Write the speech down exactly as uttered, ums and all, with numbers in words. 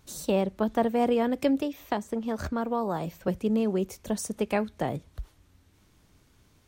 Gellir bod arferion y gymdeithas ynghylch marwolaeth wedi newid dros y degawdau.